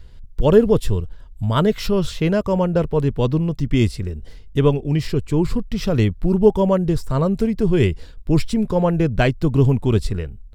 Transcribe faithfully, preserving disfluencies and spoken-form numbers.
পরের বছর, মানেকশ সেনা কমান্ডার পদে পদোন্নতি পেয়েছিলেন এবং উনিশশো চৌষট্টি সালে পূর্ব কমান্ডে স্থানান্তরিত হয়ে পশ্চিম কমান্ডের দায়িত্ব গ্রহণ করেছিলেন।